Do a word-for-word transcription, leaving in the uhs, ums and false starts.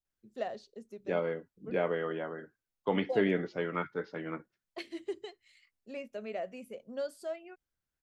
Flash, estoy Ya pendiente. veo, ya veo, ya veo. Comiste Bueno, bien, desayunaste, desayunaste. listo, mira, dice, no soy un